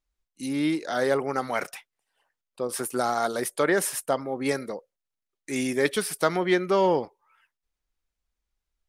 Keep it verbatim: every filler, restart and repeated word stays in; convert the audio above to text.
y hay alguna muerte. Entonces la, la historia se está moviendo y de hecho se está moviendo